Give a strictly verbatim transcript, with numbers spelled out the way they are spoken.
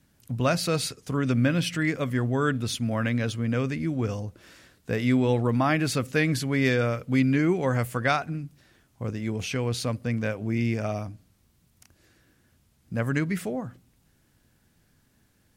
Bless us through the ministry of your word this morning, as we know that you will, that you will remind us of things we uh, we knew or have forgotten, or that you will show us something that we uh, never knew before.